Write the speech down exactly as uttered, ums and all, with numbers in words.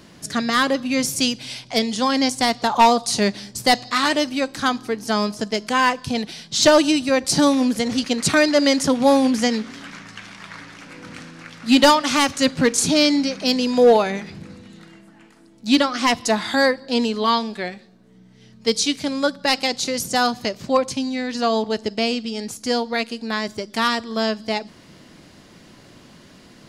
Come out of your seat and join us at the altar. Step out of your comfort zone so that God can show you your tombs and he can turn them into wombs, and you don't have to pretend anymore. You don't have to hurt any longer. That you can look back at yourself at fourteen years old with a baby and still recognize that God loved that